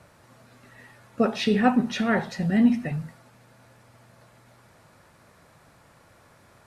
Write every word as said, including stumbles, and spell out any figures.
But she hadn't charged him anything.